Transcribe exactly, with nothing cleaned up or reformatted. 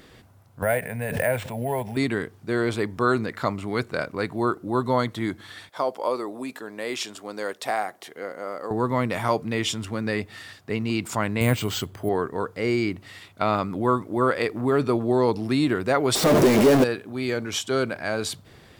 right? And that as the world leader, there is a burden that comes with that. Like we're we're going to help other weaker nations when they're attacked, uh, or we're going to help nations when they, they need financial support or aid. Um, we're we're we're the world leader. That was something again that we understood as